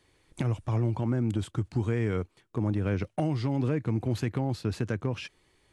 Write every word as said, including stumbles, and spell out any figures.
Alors parlons quand même de ce que pourrait, euh, comment dirais-je, engendrer comme conséquence cet accord